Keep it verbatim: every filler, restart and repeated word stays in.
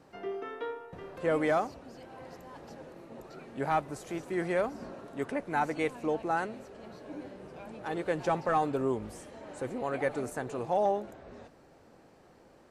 Here we are. You have the street view here. You click navigate floor plan and you can jump around the rooms. So if you want to get to the central hall,